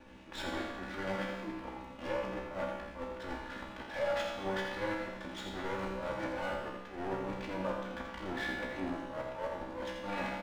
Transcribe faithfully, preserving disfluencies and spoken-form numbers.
So it was really people talking about up to the task force that considered everybody, and after we came up to the conclusion that he was my part of this plan.